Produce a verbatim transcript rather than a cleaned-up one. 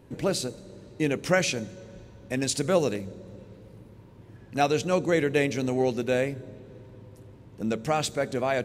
implicit in oppression and instability. Now, there's no greater danger in the world today than the prospect of ayatollah